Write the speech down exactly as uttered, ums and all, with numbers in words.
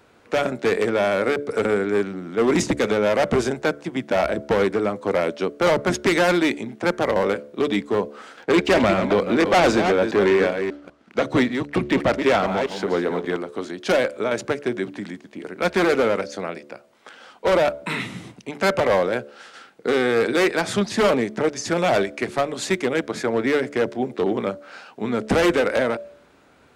è la, l'euristica della rappresentatività e poi dell'ancoraggio. Però per spiegarli in tre parole lo dico richiamando le basi della teoria da cui tutti partiamo, se vogliamo dirla così, cioè la expected utility theory, la teoria della razionalità. Ora, in tre parole, eh, le assunzioni tradizionali che fanno sì che noi possiamo dire che appunto una, un trader era